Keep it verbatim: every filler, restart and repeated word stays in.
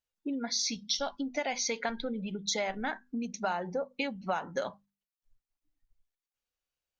Il massiccio interessa i cantoni di Lucerna, Nidwaldo e Obwaldo.